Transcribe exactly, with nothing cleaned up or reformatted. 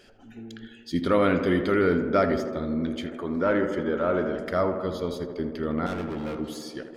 Si trova nel territorio del Dagestan, nel circondario federale del Caucaso settentrionale della Russia.